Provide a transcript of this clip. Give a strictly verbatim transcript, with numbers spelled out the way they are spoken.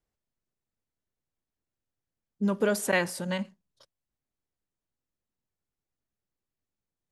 no processo, né?